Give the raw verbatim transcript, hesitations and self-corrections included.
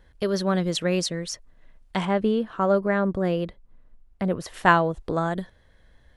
It was one of his razors, a heavy, hollow-ground blade, and it was foul with blood.